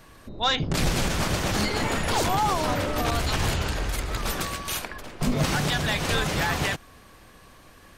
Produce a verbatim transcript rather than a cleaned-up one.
Woi. Oh. Anh em lại cơn, dạ anh em.